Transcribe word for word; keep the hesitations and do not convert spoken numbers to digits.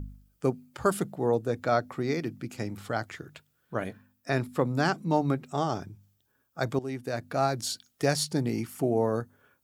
the perfect world that God created became fractured. Right. And from that moment on, I believe that God's destiny for